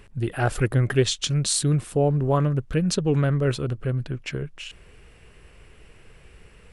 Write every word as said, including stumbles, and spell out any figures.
The African Christians soon formed one of the principal members of the primitive church.